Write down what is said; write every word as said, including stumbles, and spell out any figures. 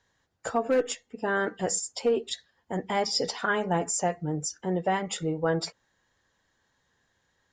Coverage began as taped and edited highlight segments and eventually went live.